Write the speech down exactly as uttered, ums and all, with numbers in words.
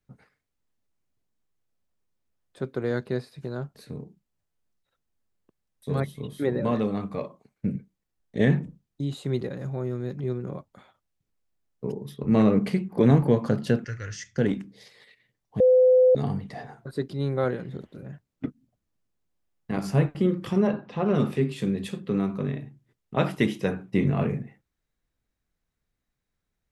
ちょっとレアケース的な。そう。そまあ、いいうそうそう。趣味だよまあでね。もなんか、うん、えいい趣味だよね、本読め、読むのは。そうそう。まあ結構何個は買っちゃったからしっかりな、みたいな。責任があるよね、ちょっとね。いや最近かな、ただのフィクションでちょっとなんかね、飽きてきたっていうのあるよね。